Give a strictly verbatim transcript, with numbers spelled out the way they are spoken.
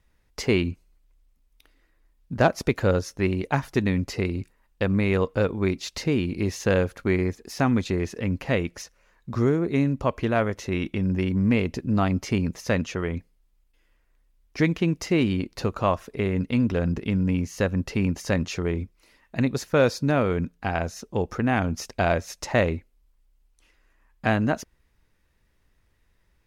Tea. That's because the afternoon tea, a meal at which tea is served with sandwiches and cakes, grew in popularity in the mid-nineteenth century. Drinking tea took off in England in the seventeenth century, and it was first known as, or pronounced as, tea. And that's